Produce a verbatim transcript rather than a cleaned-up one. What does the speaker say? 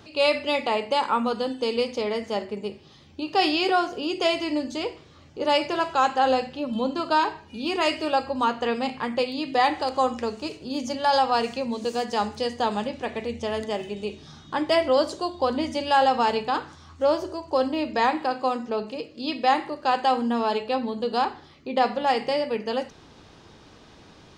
Cabinet అయితే ఆమోదం తెలియచేయడం జరిగింది. ఇక ఈ రోజు ఈ తేదీ నుంచి రైతుల ఖాతాలకి ముందుగా ఈ రైతులకు మాత్రమే అంటే ఈ బ్యాంక్ అకౌంట్లోకి ఈ జిల్లాల వారికి ముందుగా జమ చేస్తామని ప్రకటించడం జరిగింది. అంటే రోజుకు కొన్ని జిల్లాల వారీగా రోజుకు కొన్ని బ్యాంక్ అకౌంట్లోకి ఈ బ్యాంకు ఖాతా ఉన్న వారికే ముందుగా ఈ డబ్బులు అయితే విడుదల